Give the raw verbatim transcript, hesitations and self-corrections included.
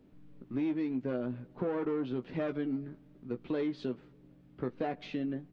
leaving the corridors of heaven, the place of perfection,